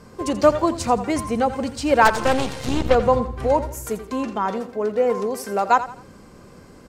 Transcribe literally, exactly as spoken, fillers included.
युद्ध को छब्बीस दिन पूरी राजधानी कीव एवं पोर्ट सिटी मारिउपोल रे रूस लगातार